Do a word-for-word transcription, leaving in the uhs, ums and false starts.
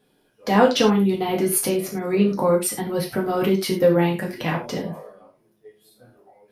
Dowd joined United States Marine Corps and was promoted to the rank of captain.